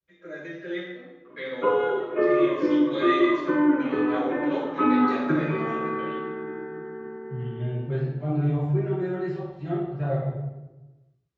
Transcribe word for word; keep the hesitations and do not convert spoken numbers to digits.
Detrás del teléfono, pero eh, sí puedes a, a un plug y enganchártela directamente ahí. Mm, pues cuando yo fui no me dieron esa opción, o sea,